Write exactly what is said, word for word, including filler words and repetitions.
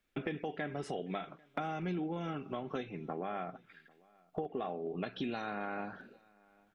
มันเป็นโปรแกรมผสมอ่ะอ่าไม่รู้ว่าน้องเคยเห็นแต่ว่าพวกเหล่านักกีฬา